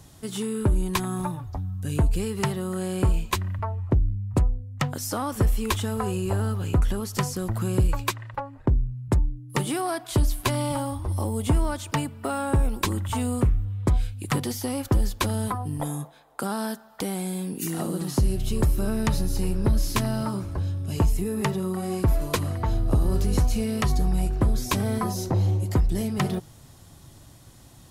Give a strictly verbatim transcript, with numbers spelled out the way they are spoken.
You, you know, but you gave it away. I saw the future with you, but you closed it so quick. Would you watch us fail, or would you watch me burn? Would you? You could've saved us, but no, goddamn you. I would've saved you first and saved myself, but you threw it away for all these tears. Don't make no sense, you can blame it on